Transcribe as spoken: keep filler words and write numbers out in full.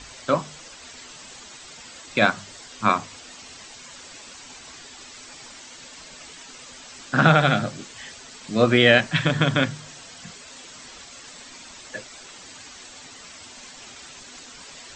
तो क्या? हाँ। वो भी है।